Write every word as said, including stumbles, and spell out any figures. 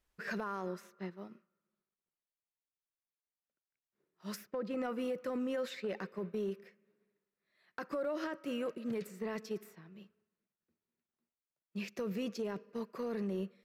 chválospevom. Hospodinovi je to milšie ako bík, ako rohatý juinec s raticami. Nech to vidia pokorní